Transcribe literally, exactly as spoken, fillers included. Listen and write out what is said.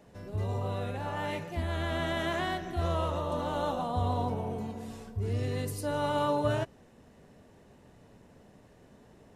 Lord, I can't go home this away.